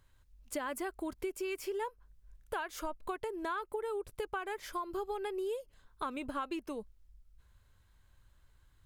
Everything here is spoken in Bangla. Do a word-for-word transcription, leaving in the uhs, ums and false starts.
যা যা করতে চেয়েছিলাম তার সবকটা না করে উঠতে পারার সম্ভাবনা নিয়েই আমি ভাবিত।